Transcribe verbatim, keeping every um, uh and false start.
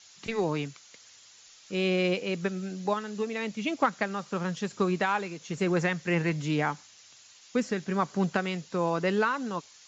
Tutti voi. E, e buon duemilaventicinque anche al nostro Francesco Vitale che ci segue sempre in regia. Questo è il primo appuntamento dell'anno.